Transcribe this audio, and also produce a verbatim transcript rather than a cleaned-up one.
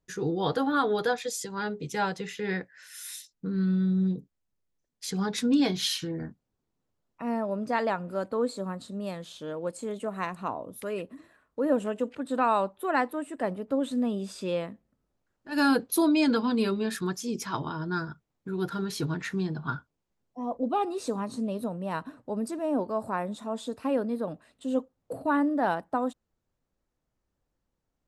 我的话，我倒是喜欢比较就是，嗯，喜欢吃面食。哎，我们家两个都喜欢吃面食，我其实就还好，所以我有时候就不知道做来做去，感觉都是那一些。那个做面的话，你有没有什么技巧啊？那如果他们喜欢吃面的话，呃，我不知道你喜欢吃哪种面啊？我们这边有个华人超市，它有那种就是宽的刀